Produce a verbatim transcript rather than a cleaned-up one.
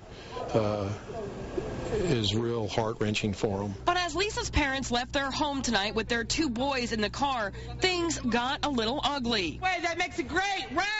uh, is real heart-wrenching for them. But as Lisa's parents left their home tonight with their two boys in the car, things got a little ugly. Wait, that makes it great, right?